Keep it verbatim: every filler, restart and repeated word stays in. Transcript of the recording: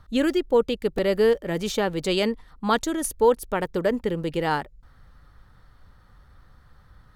இறுதிப் போட்டிக்குப் பிறகு, ரஜிஷா விஜயன் மற்றொரு ஸ்போர்ட்ஸ் படத்துடன் திரும்புகிறார்.